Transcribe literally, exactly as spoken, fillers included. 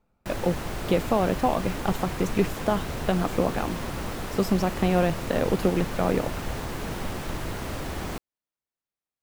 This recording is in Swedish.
och företag att faktiskt lyfta den här frågan. Så som sagt, han gör ett otroligt bra jobb.